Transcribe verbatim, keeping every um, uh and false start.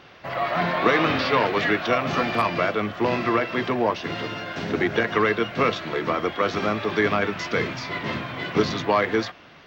Raymond Shaw was returned from combat and flown directly to Washington to be decorated personally by the President of the United States. This is why his